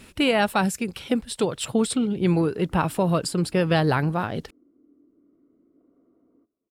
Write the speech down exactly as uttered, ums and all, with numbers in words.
Det er faktisk en kæmpe stor trussel imod et parforhold, som skal være langvarigt.